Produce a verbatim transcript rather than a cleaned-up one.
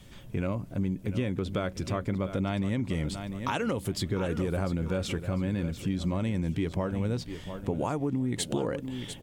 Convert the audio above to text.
You know, I mean, again, it goes back to talking about the nine a.m. games. I don't know if it's a good idea to have an investor come in and infuse money and then be a partner with us, but why wouldn't we explore it?